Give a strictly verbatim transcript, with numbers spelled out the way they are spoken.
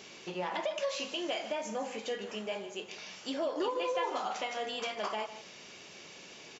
Yeah, I think because she think that there's no future between them, is it? 以后 if next time got a family, then the guy